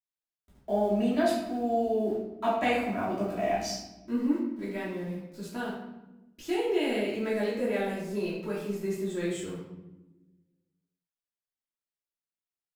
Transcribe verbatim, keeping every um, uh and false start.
Ο μήνας που απέχουμε από το κρέας. Mm-hmm. Veganuary. Σωστά. Ποια είναι η μεγαλύτερη αλλαγή που έχεις δει στη ζωή σου?